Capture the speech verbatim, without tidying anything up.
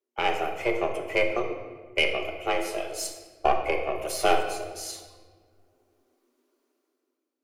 either people to people, people to places, or people to services.